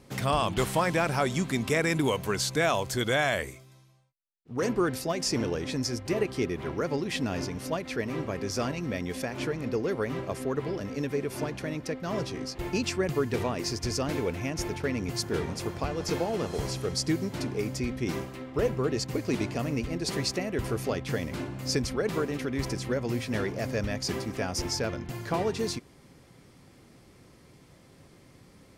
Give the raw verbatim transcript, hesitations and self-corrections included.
com to find out how you can get into a Bristell today. Redbird Flight Simulations is dedicated to revolutionizing flight training by designing, manufacturing, and delivering affordable and innovative flight training technologies. Each Redbird device is designed to enhance the training experience for pilots of all levels, from student to A T P. Redbird is quickly becoming the industry standard for flight training. Since Redbird introduced its revolutionary F M X in two thousand seven, colleges